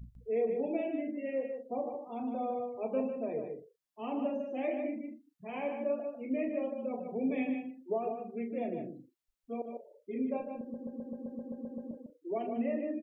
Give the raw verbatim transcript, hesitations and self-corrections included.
A woman with a cup on the other side. On the side which had the image of the woman was written. So in the one name is